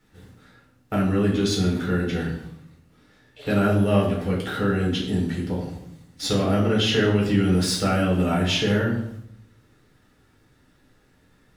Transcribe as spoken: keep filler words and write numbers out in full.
I'm really just an encourager. And I love to put courage in people. So I'm going to share with you in the style that I share.